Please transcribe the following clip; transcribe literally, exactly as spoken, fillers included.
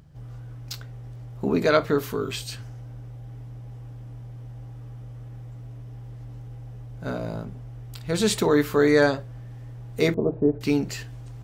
Who we got up here first? Uh, here's a story for you. April the fifteenth.